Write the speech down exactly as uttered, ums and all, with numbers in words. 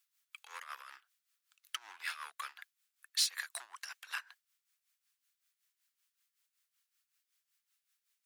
oravan, tuulihaukan sekä kuutäplän.